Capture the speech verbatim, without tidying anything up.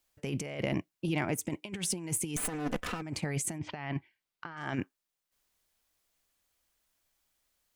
they did. And, you know, it's been interesting to see some of the commentary since then. Um,